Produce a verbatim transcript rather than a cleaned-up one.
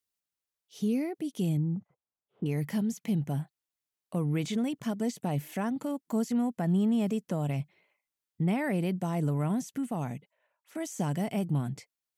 Here begins Here Comes Pimpa, originally published by Franco Cosimo Panini Editore, narrated by Laurence Bouvard for Saga Egmont,